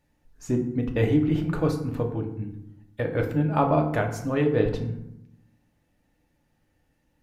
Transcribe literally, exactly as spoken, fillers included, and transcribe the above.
sind mit erheblichen Kosten verbunden, eröffnen aber ganz neue Welten.